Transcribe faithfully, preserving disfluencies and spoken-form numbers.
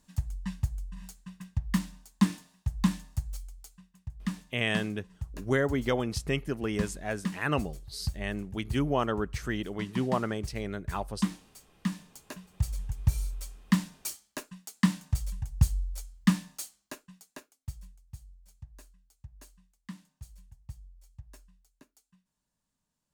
And where we go instinctively as, as animals, and we do want to retreat, or we do want to maintain an alpha.